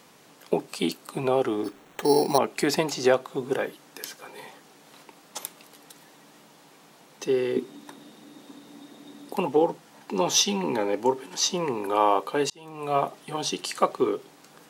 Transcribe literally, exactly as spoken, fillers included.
大きくなるとまあきゅうセンチ弱ぐらいですかね。でこのボールの芯がねボールペンの芯が回芯が よんシー 規格